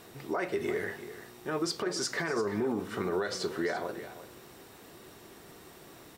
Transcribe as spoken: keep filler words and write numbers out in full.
like it here. You know, this place is kind of removed from the rest of reality.